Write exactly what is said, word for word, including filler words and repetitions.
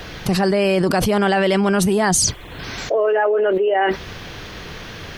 Concejal de Educación, hola Belén, buenos días. Hola, buenos días.